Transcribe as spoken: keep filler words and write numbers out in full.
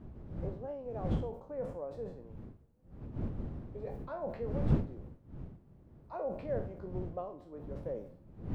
is laying it out so clear for us, isn't he? He said, I don't care what you do. I don't care if you can move mountains with your faith.